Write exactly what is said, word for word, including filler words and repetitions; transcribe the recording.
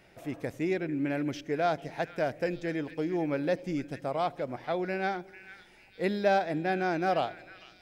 في كثير من المشكلات حتى تنجلي القيوم التي تتراكم حولنا، إلا أننا نرى